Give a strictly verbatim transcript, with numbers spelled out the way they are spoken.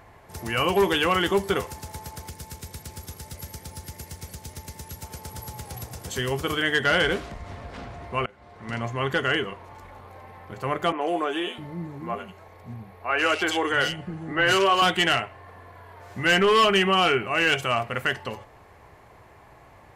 Cuidado con lo que lleva el helicóptero. Ese helicóptero tiene que caer, ¿eh? Vale, menos mal que ha caído. Me está marcando uno allí. Vale. Ahí va Cheeseburger. Menuda máquina. Menudo animal. Ahí está, perfecto.